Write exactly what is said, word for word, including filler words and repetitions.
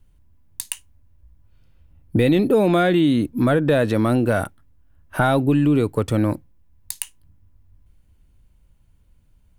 Benin ɗo mari mardaaje manga haa gullure Cotonou.